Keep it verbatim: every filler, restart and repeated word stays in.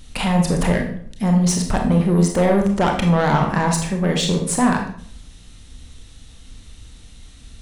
hands with her, and Missus Putney, who was there with Doctor Morrell, asked her where she had sat.